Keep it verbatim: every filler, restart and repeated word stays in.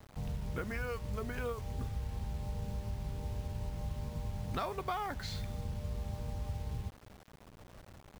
Let me up, let me up. Not in the box.